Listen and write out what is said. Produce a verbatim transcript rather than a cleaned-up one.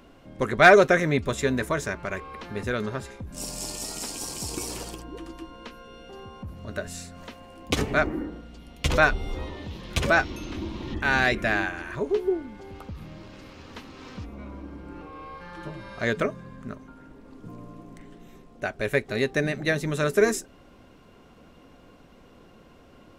Porque para algo traje mi poción de fuerza, para vencerlos más fácil. ¿Cuántas? Va. Va. Va. Ahí está. Uh -huh. ¿Hay otro? No. Está perfecto. Ya, tenemos, ya vencimos a los tres.